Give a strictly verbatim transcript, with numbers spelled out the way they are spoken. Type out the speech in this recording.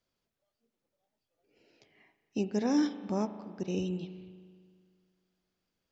игра бабка гренни